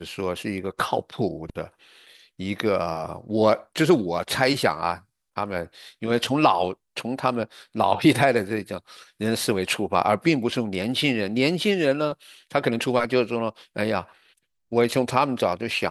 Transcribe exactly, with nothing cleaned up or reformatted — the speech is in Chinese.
说是一个靠谱的一个，我这是我猜想啊，他们因为从老从他们老一代的这种人的思维出发，而并不是从年轻人。年轻人呢，他可能出发就是说，哎呀，我从他们早就想